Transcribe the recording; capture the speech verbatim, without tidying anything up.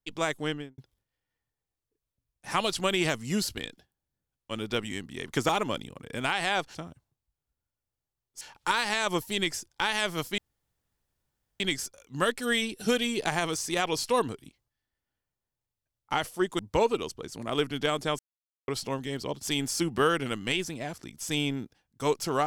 black women. How much money have you spent on the W N B A? Because I have money on it, and I have time. I have a Phoenix. I have a Phoenix Mercury hoodie. I have a Seattle Storm hoodie. I frequent both of those places. When I lived in downtown, go to Storm games. All seen Sue Bird, an amazing athlete. Seen Goat Taraj.